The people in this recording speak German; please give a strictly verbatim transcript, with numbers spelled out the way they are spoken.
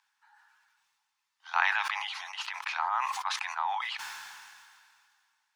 Leider bin ich mir nicht im Klaren, was genau ich...